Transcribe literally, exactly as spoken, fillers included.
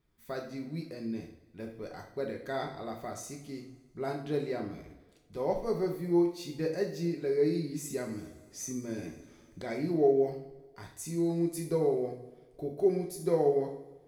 fadzi wuiene le ƒe akpe ɖeka alafa asieke blaadrelia me. Dɔwɔƒe veviwo tsi ɖe edzi le ʋeyiʋi sia me si me gaɣiwɔwɔ, atiwo ŋutidɔwɔwɔ, koko ŋutidɔwɔwɔ